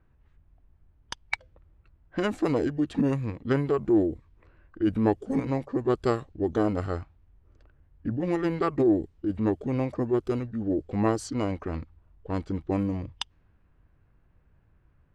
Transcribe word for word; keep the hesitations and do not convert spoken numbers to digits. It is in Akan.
Hemfa na ibotumi hu Linda Dow, edwumakuo no nkrobata wɔ Ghana ha. Ibohu Linda Dow, edwumakuo no nkrobata no bi wɔ Kumasi Nankran, Kwantempɔn no mu.